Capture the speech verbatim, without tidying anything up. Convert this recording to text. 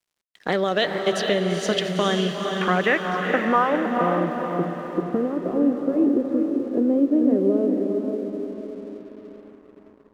I love it. It's been such a fun project of mine. Um, the turnout's always great. This is amazing. I love